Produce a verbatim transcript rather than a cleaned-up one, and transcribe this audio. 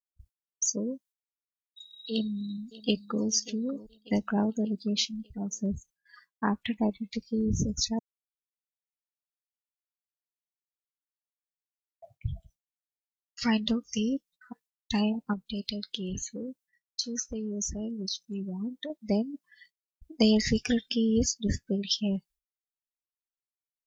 So in it goes to the cloud allocation process. After data key is extracted, find out the time updated key. So choose the U S I which we want, then their secret key is displayed here.